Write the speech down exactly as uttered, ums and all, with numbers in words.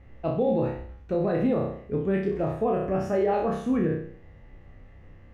a bomba, então vai vir, ó, eu ponho aqui para fora para sair água suja.